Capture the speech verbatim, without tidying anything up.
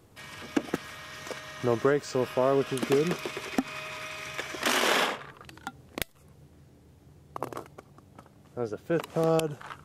No brakes so far, which is good. That was the fifth pod.